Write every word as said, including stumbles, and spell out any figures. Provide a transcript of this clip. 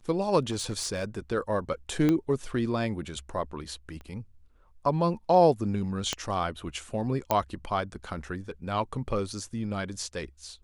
Philologists have said that there are but two or three languages, properly speaking, among all the numerous tribes which formerly occupied the country that now composes the United States.